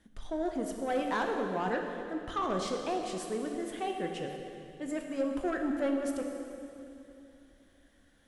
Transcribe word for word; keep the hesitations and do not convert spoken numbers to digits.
pull his blade out of the water and polish it anxiously with his handkerchief, as if the important thing was to